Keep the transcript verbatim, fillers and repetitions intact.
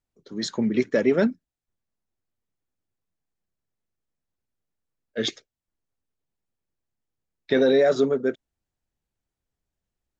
اتوبيس كومبليت تقريبا. قشطه كده ليه، اعزم البيت.